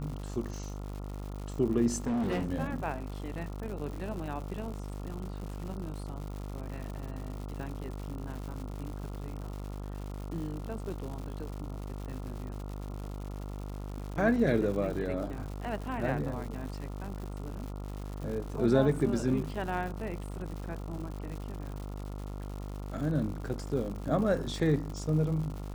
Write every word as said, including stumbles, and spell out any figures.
Tur turla istemiyorum rehber yani. Belki rehber olabilir ama ya biraz yanlış hatırlamıyorsam böyle e, giden gezginlerden bildiğim kadarıyla hmm, biraz böyle dolandırıcılık muhabbetleri dönüyor. Her yerde var ya. ya. Evet her, her yerde, yerde var gerçekten, katılırım. Evet, ama özellikle bizim ülkelerde ekstra dikkatli olmak gerekir ya. Aynen katılıyorum. Ama şey sanırım